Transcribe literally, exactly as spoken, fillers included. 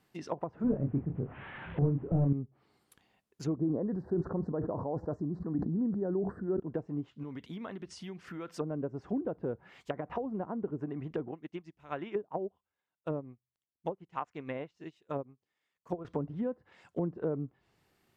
ist auch was höher entwickeltes. Und ähm, so gegen Ende des Films kommt zum Beispiel auch raus, dass sie nicht nur mit ihm im Dialog führt und dass sie nicht nur mit ihm eine Beziehung führt, sondern dass es hunderte, ja gar tausende andere sind im Hintergrund, mit denen sie parallel auch ähm, multitasking-mäßig ähm, korrespondiert. Und ähm,